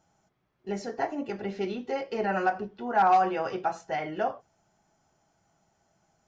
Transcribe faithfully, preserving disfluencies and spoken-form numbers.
Le sue tecniche preferite erano la pittura a olio e pastello.